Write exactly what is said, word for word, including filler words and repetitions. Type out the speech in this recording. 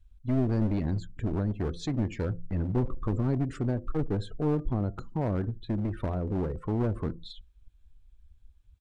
You will then be asked to write your signature in a book provided for that purpose or upon a card to be filed away for reference.